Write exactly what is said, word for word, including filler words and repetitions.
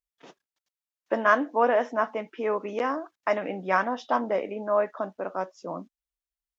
Benannt wurde es nach den Peoria, einem Indianerstamm der Illinois-Konföderation.